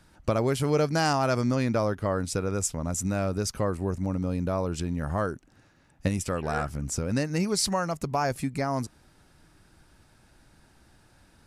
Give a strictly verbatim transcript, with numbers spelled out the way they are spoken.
But I wish I would have now. I'd have a million-dollar car instead of this one. I said, no, this car's worth more than a million dollars in your heart. And he started sure. laughing. So, and then he was smart enough to buy a few gallons